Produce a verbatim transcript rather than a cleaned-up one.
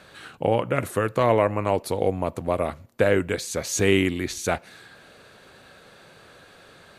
Och därför talar man alltså om att vara täydessä seilissä.